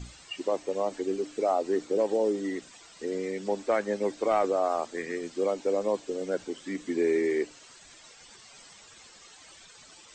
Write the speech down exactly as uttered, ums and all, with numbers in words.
ci passano anche delle strade, però poi eh, montagna inoltrata eh, durante la notte non è possibile